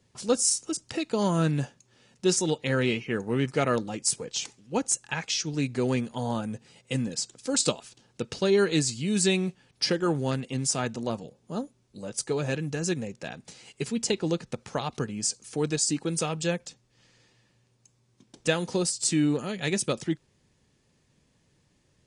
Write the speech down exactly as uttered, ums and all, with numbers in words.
Let's let's pick on this little area here where we've got our light switch. What's actually going on in this? First off, the player is using trigger one inside the level. Well, let's go ahead and designate that. If we take a look at the properties for this sequence object, down close to, I guess about three